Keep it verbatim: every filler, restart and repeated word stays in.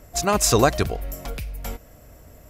It's not selectable.